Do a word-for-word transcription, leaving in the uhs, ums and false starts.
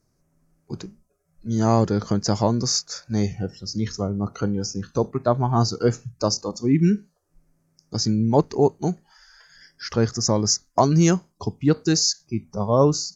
Oder, ja, oder ihr könnt es auch anders. Ne, öffnet das nicht, weil man kann das nicht doppelt aufmachen. Also öffnet das da drüben. Das in den Mod-Ordner. Streicht das alles an hier. Kopiert es, geht da raus.